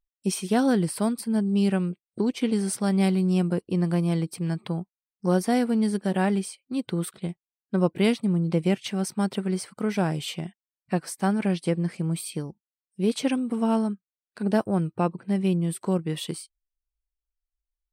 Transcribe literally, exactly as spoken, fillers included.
И сияло ли солнце над миром, тучи ли заслоняли небо и нагоняли темноту. Глаза его не загорались, не тускли, но по-прежнему недоверчиво осматривались в окружающее, как в стан враждебных ему сил. Вечером бывало, когда он, по обыкновению сгорбившись